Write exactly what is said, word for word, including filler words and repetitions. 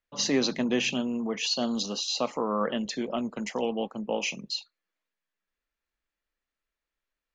Epilepsy is a condition which sends the sufferer into uncontrollable convulsions.